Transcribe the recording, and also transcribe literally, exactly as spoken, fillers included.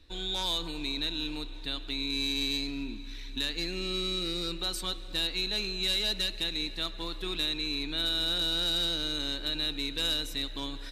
الله من المتقين لئن بسطت إلي يدك لتقتلني ما أنا بباسط